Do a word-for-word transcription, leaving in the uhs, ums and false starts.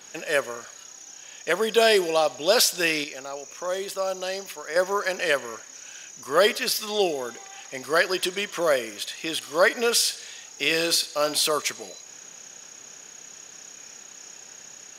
and ever. Every day will I bless thee, and I will praise thy name forever and ever. Great is the Lord, and greatly to be praised. His greatness is unsearchable.